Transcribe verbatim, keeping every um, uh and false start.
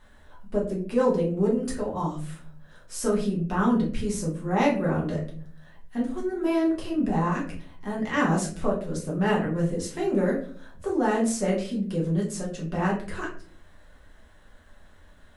But the gilding wouldn't go off, so he bound a piece of rag round it, and when the man came back and asked what was the matter with his finger, the lad said he'd given it such a bad cut.